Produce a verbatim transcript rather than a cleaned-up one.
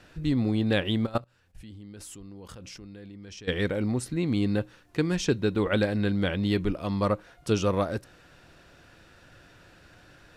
بموي ناعمة فيه مس وخدش لمشاعر المسلمين، كما شددوا على أن المعني بالأمر تجرأت